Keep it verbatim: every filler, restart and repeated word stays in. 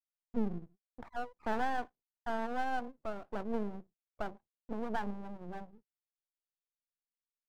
อืมเขาเขาว่าเขาว่าแบบแบบมีแบบนโยบายมีอะไรบ้าง